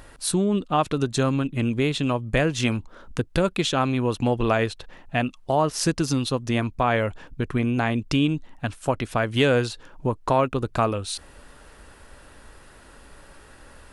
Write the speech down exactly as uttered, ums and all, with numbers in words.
Soon after the German invasion of Belgium, the Turkish army was mobilized, and all citizens of the empire between nineteen and forty-five years were called to the colors.